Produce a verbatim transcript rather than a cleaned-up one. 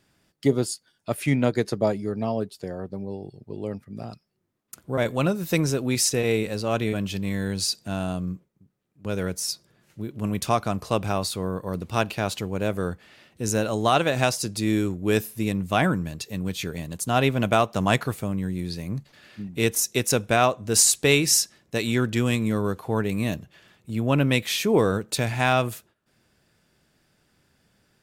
give us a few nuggets about your knowledge there, then we'll we'll learn from that. Right. One of the things that we say as audio engineers, um, whether it's we, when we talk on Clubhouse or or the podcast or whatever, is that a lot of it has to do with the environment in which you're in. It's not even about the microphone you're using. Mm. It's it's about the space that you're doing your recording in. You want to make sure to have